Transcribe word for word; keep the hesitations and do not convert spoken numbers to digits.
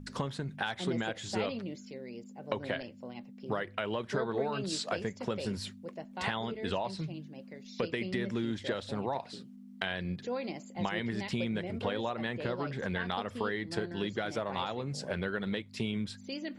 Clemson actually matches up. New series of okay, philanthropy. Right. I love Trevor Lawrence. I think Clemson's talent is awesome, but they did lose Justin Ross. And Miami's a team that can play a lot of man coverage, and they're not afraid to leave guys out on islands, and they're going to make teams